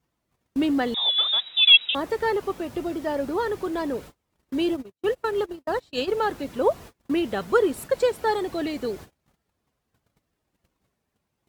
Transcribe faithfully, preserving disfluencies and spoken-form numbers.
మిమ్మల్ని పాతకాలపు పెట్టుబడిదారుడు అనుకున్నాను. మీరు మ్యూచువల్ ఫండ్ల మీద షేర్ మార్కెట్లో మీ డబ్బు రిస్క్ చేస్తారనుకోలేదు.